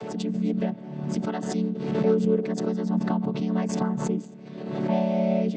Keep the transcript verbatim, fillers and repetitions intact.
de vida. Se for assim, eu juro que as coisas vão ficar um pouquinho mais fáceis. É...